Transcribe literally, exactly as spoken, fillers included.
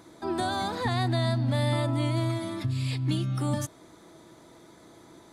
너 하나만을 믿고